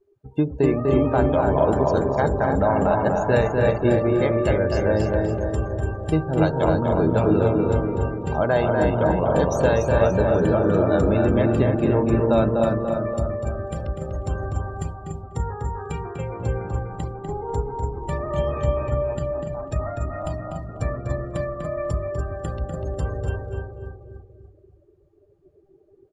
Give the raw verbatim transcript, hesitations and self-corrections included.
Trước tiên chúng ta chọn lỗi của sự khác trọng đo là ép xê, i vê ép hay là C. Tiếp theo là chọn đơn vị đo lượng. Ở đây mình chọn lỗi ép xê và đơn vị đo lượng là mm trên kN.